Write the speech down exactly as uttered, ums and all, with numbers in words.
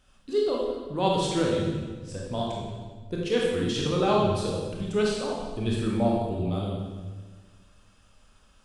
"Is it not rather strange," said Martin, "that Geoffrey should have allowed himself to be dressed up in this remarkable manner?"